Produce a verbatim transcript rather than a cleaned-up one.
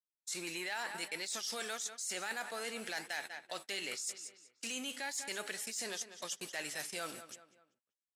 posibilidad de que en esos suelos se van a poder implantar hoteles, clínicas que no precisen hospitalización,